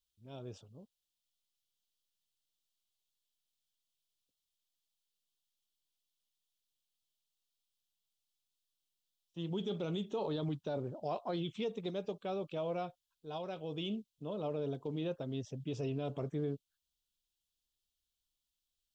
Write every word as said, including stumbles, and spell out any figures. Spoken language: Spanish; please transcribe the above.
Nada de eso, ¿no? Sí, muy tempranito o ya muy tarde. O, o- y fíjate que me ha tocado que ahora la hora Godín, ¿no? La hora de la comida también se empieza a llenar a partir de...